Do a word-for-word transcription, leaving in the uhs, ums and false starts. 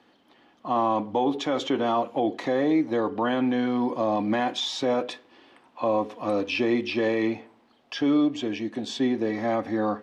Uh, both tested out okay. They're a brand new uh, match set of uh, J J tubes. As you can see, they have here